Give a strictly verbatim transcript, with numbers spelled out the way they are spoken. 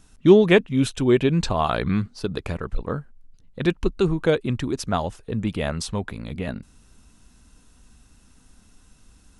"You'll get used to it in time," said the caterpillar, and it put the hookah into its mouth and began smoking again.